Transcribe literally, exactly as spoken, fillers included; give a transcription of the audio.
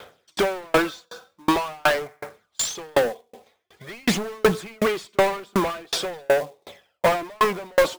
restores my soul. These words, he restores my soul, are among the most